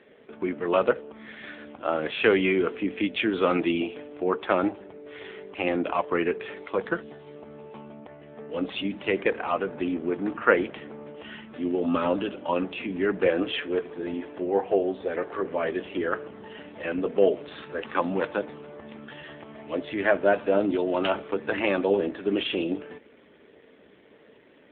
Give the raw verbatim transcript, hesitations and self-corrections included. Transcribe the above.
Weaver leather. Uh, show you a few features on the four ton hand operated clicker. Once you take it out of the wooden crate, you will mount it onto your bench with the four holes that are provided here and the bolts that come with it. Once you have that done, you'll want to put the handle into the machine.